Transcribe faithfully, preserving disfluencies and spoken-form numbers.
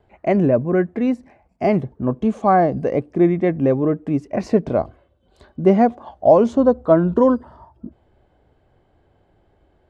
and laboratories and notify the accredited laboratories, et cetera. They have also the control